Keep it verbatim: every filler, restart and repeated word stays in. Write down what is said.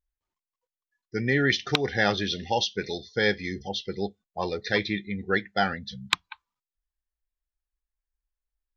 The nearest courthouses and hospital, Fairview Hospital, are located in Great Barrington.